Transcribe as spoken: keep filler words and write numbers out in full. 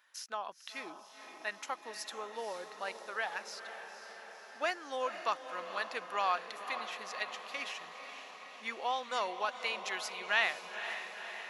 Snob too, and truckles to a lord like the rest. When Lord Buckram went abroad to finish his education, you all know what dangers he ran.